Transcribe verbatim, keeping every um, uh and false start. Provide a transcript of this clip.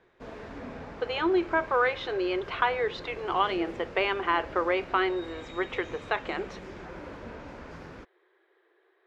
But the only preparation the entire student audience at B A M had for Ralph Fiennes' Richard the Second